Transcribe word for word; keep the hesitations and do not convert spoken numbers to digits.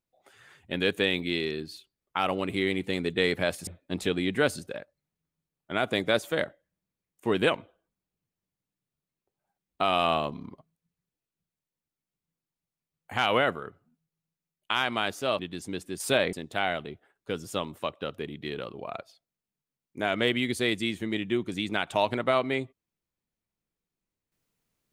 And their thing is, I don't want to hear anything that Dave has to say until he addresses that. And I think that's fair for them. Um, however, I myself did dismiss this sex entirely because of something fucked up that he did otherwise. Now, maybe you could say it's easy for me to do because he's not talking about me.